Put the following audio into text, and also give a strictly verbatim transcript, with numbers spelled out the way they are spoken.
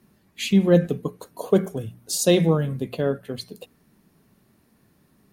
She read the book quickly, savouring the characters that came.